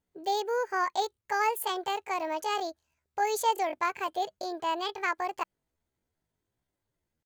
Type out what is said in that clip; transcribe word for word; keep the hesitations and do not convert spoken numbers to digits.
देबू हो एक call centre कर्मचारी पैसे जोडपा खातीर इंटरनेट वापरता।